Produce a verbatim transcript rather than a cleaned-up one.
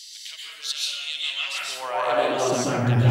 Covers uh, M L S for uh, M L S.